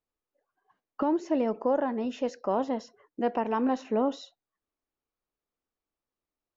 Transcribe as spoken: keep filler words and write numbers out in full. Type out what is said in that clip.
Com se li ocorren eixes coses, de parlar amb les flors!